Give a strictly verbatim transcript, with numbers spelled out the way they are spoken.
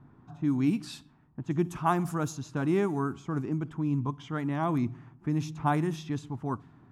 two weeks. It's a good time for us to study it. We're sort of in between books right now. We finished Titus just before